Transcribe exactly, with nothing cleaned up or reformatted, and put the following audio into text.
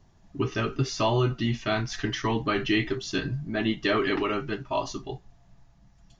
Without the solid defense controlled by Jacobson, many doubt it would have been possible.